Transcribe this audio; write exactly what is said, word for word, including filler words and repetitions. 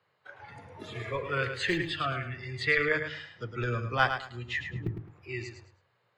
So we've got the two-tone interior, the blue and black, which is